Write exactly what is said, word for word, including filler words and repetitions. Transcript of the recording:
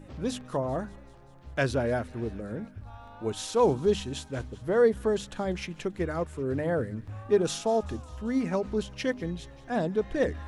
This car, as I afterward learned, was so vicious that the very first time she took it out for an airing, it assaulted three helpless chickens and a pig.